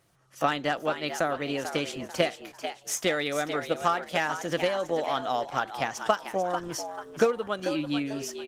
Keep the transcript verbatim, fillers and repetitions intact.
Find out what Find makes out our what radio makes station our radio tick. tick. Stereo Embers, the podcast, is available on all podcast platforms. Go to the one that you use.